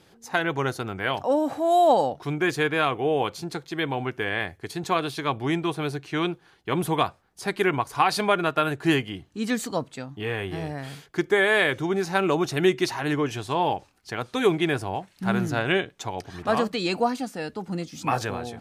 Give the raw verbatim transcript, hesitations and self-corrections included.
사연을 보냈었는데요. 오호. 군대 제대하고 친척집에 머물 때 그 친척 아저씨가 무인도 섬에서 키운 염소가 새끼를 막 사십 마리 낳았다는 그 얘기. 잊을 수가 없죠. 예, 예. 예. 그때 두 분이 사연을 너무 재미있게 잘 읽어주셔서 제가 또 용기 내서 다른 음. 사연을 적어봅니다. 맞아, 그때 예고하셨어요. 또 보내주신다고. 맞아요, 맞아요.